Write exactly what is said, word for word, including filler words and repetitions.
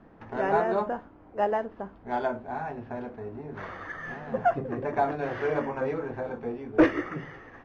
Galarza. Galarza. Galarza. Ah, ya sabe el apellido. Ah, está cambiando la historia por una diva que sabe el apellido.